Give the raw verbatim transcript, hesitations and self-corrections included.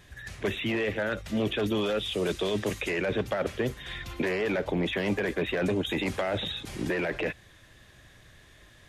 pues sí deja muchas dudas, sobre todo porque él hace parte de la Comisión Intereclesial de Justicia y Paz, de la que